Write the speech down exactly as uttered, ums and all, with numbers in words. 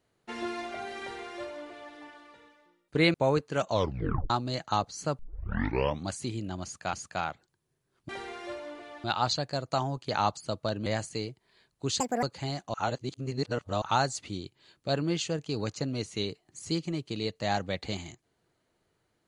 प्रेम पवित्र और में आप सब मसीही नमस्कार। मैं आशा करता हूं कि आप सब परमेश्वर से कुशल हैं और आज भी परमेश्वर के वचन में से सीखने के लिए तैयार बैठे हैं।